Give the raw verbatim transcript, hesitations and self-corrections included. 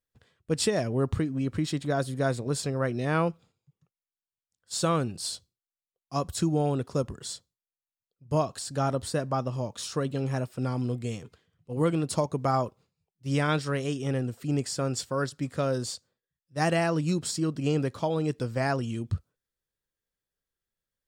But yeah, we're pre- we appreciate you guys. You guys are listening right now. Suns up two oh on the Clippers. Bucks got upset by the Hawks. Trae Young had a phenomenal game. But we're going to talk about DeAndre Ayton and the Phoenix Suns first, because that alley-oop sealed the game. They're calling it the Valley-oop.